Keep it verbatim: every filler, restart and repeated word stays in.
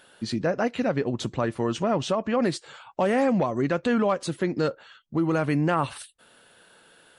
You see, they, they could have it all to play for as well. So I'll be honest, I am worried. I do like to think that we will have enough